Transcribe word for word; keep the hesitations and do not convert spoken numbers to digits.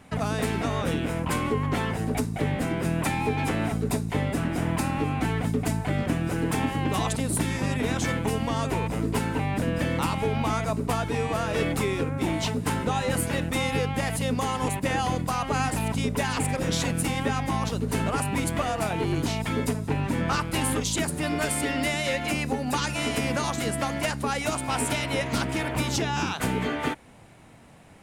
Ножницы режут бумагу, а бумага побивает кирпич. Но если перед этим он успел попасть в тебя, с крыши тебя может разбить паралич. А ты существенно сильнее и бумаги, и ножниц. Но где твое спасение от кирпича?